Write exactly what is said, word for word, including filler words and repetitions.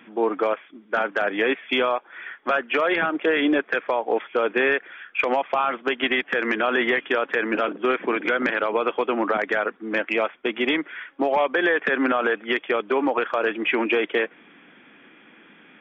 بورگاس در دریای سیاه و جایی هم که این اتفاق افتاده شما فرض بگیرید ترمینال یک یا ترمینال دو فرودگاه مهرآباد خودمون رو اگر مقیاس بگیریم، مقابل ترمینال یک یا دو موقع خارج میشه اونجایی که